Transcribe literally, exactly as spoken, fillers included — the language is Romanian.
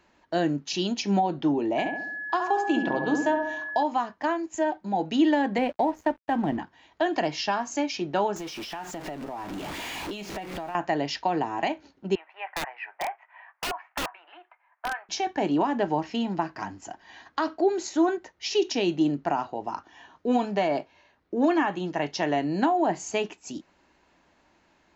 În cinci module a fost introdusă o vacanță mobilă de o săptămână, între șase și douăzeci și șase februarie. Inspectoratele școlare din fiecare județ au stabilit în ce perioadă vor fi în vacanță. Acum sunt și cei din Prahova, unde una dintre cele nouă secții